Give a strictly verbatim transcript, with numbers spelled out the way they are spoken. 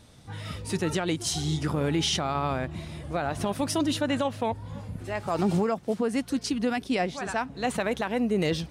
C'est-à-dire les tigres, les chats, euh, voilà, c'est en fonction du choix des enfants. D'accord, donc vous leur proposez tout type de maquillage, voilà. C'est ça? Là, ça va être la Reine des Neiges.